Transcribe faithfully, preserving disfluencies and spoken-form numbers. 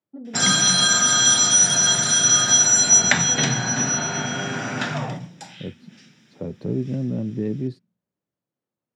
Evet. Tabii tabii canım ben B bir